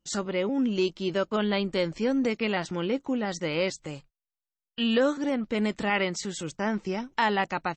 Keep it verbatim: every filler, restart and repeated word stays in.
sobre un líquido con la intención de que las moléculas de este logren penetrar en su sustancia, a la capacidad